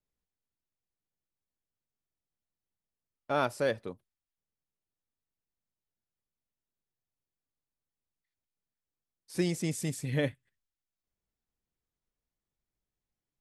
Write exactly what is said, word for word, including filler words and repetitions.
Ah, certo. Sim, sim, sim, sim.